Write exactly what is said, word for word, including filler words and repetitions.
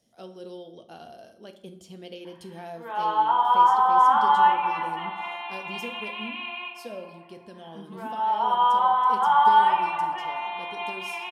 a little uh, like intimidated to have a face-to-face digital reading. Uh, these are written, so you get them all in your file, and it's all it's very detailed. Like it, there's